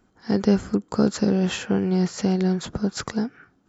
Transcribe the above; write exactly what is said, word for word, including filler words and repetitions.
Are there food courts or restaurants near Ceylon Sports Club?